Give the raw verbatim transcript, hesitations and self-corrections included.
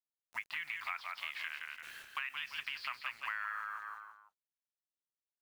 We do need classification, but it needs to be something where